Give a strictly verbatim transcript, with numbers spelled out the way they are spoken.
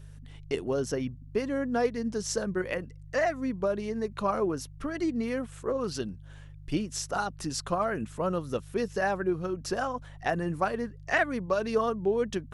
It was a bitter night in December, and everybody in the car was pretty near frozen. Pete stopped his car in front of the Fifth Avenue Hotel and invited everybody on board to